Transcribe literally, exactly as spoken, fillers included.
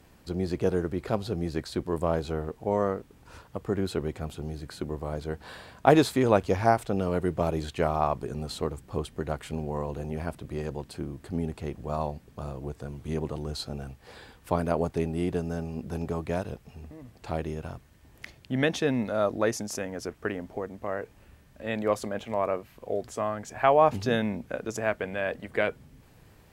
A music editor becomes a music supervisor, or a producer becomes a music supervisor. I just feel like you have to know everybody's job in the sort of post-production world, and you have to be able to communicate well uh, with them, be able to listen and find out what they need, and then, then go get it and mm. tidy it up. You mentioned uh, licensing as a pretty important part, and you also mentioned a lot of old songs. How often mm-hmm. uh, does it happen that you've got